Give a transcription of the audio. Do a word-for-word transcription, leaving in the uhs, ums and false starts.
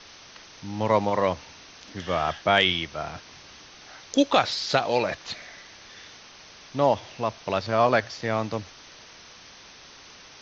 Moro moro. Hyvää päivää. Kukas sä olet? No, Lappalaisen Aleksia on to